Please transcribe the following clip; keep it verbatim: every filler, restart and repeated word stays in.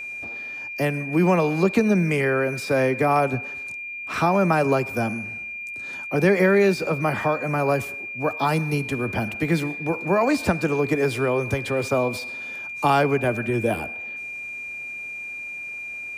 And we want to look in the mirror and say, God, how am I like them? Are there areas of my heart and my life where I need to repent? Because we're, we're always tempted to look at Israel and think to ourselves, I would never do that.